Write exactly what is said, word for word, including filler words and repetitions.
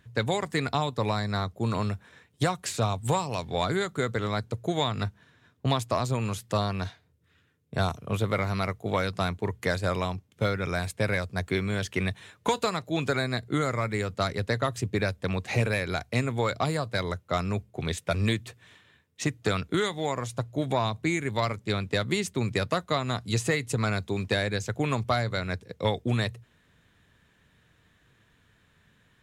Se Wortin autolainaa, kun on jaksaa valvoa. Yökyöpeli laittoi kuvan omasta asunnostaan ja on sen verran hämärä kuva, jotain purkkeja siellä on pöydällä ja stereot näkyy myöskin. Kotona kuuntelen yöradiota ja te kaksi pidätte mut hereillä. En voi ajatellakaan nukkumista nyt. Sitten on yövuorosta kuvaa, piirivartiointia viisi tuntia takana ja seitsemän tuntia edessä, kun on päiväunet unet.